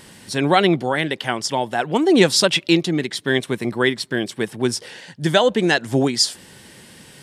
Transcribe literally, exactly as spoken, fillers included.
and running brand accounts and all of that, one thing you have such intimate experience with and great experience with was developing that voice